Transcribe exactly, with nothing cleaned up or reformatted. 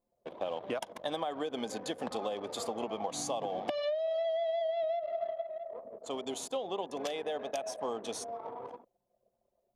pedal. Yep. And then my rhythm is a different delay with just a little bit more subtle. So there's still a little delay there, but that's for just